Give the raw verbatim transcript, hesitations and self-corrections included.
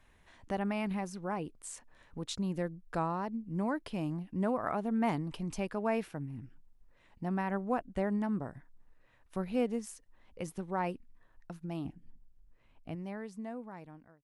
that a man has rights which neither God nor king nor other men can take away from him, no matter what their number, for his is the right of man, and there is no right on earth.